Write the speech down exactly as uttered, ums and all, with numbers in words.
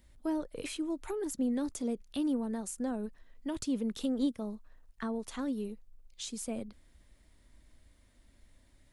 Well, if you will promise me not to let anyone else know, not even King Eagle, I will tell you, she said.